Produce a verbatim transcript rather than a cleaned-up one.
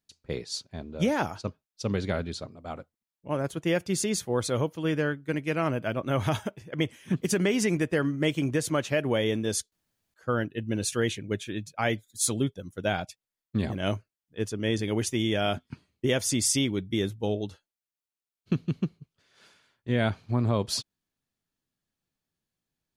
pace. And uh, yeah, some, somebody's got to do something about it. Well, that's what the F T C's for. So hopefully they're going to get on it. I don't know how. I mean, it's amazing that they're making this much headway in this current administration, which it, I salute them for that. Yeah. You know, it's amazing. I wish the uh, the F C C would be as bold. Yeah, one hopes.